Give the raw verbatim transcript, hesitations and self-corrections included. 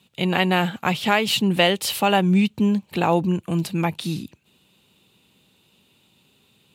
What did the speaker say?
in einer archaischen Welt voller Mythen, Glauben und Magie.